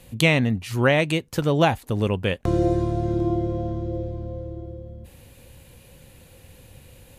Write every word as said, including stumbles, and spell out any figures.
Again, and drag it to the left a little bit.